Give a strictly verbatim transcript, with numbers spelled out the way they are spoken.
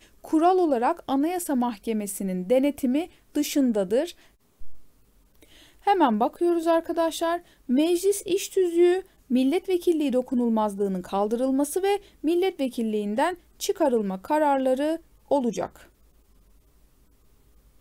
kural olarak Anayasa Mahkemesi'nin denetimi dışındadır. Hemen bakıyoruz arkadaşlar. Meclis iş tüzüğü, milletvekilliği dokunulmazlığının kaldırılması ve milletvekilliğinden çıkarılma kararları olacak.